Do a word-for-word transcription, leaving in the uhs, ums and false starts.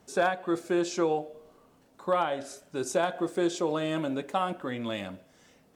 sacrificial Christ, the sacrificial lamb and the conquering lamb.